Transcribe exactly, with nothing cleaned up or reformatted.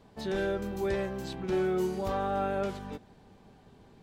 Autumn winds blew wild.